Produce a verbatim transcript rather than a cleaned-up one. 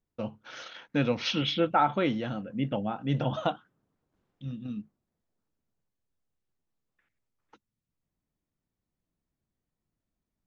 那种誓师大会一样的，你懂吗？你懂吗？嗯嗯